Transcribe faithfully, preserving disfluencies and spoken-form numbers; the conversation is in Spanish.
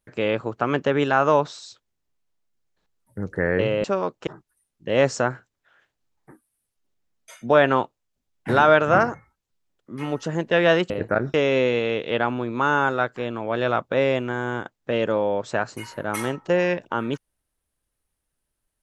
que justamente vi la dos. Ok. De hecho, que de esa. Bueno, la verdad, mucha gente había dicho ¿Qué tal? que era muy mala, que no valía la pena, pero, o sea, sinceramente, a mí